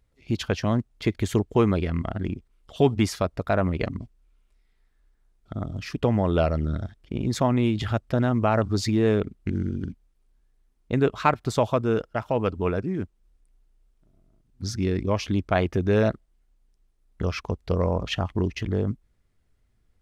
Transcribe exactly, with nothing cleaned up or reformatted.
hech qachon chetga surib qo'ymaganman, haligi hobbi sifatida qaramaganman. Shu tomonlarini. Insoniy jihatdan ham bari bizga endi har bitta sohada raqobat bo'ladi-yu. Bizga yoshlik paytida yosh kattaroq sharhlovchilar